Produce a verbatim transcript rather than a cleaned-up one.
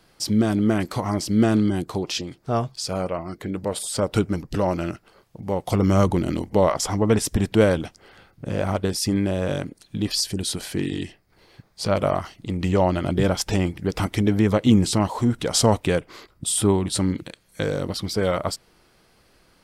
man, man, hans man-man coaching. Ja. Så här, han kunde bara så här, ta ut mig på planen och bara kolla med ögonen. Och bara, alltså, han var väldigt spirituell. Eh, hade sin eh, livsfilosofi, så här, indianerna, deras tänk. Vet, han kunde veva in sådana sjuka saker. Så liksom, eh, vad ska man säga, alltså,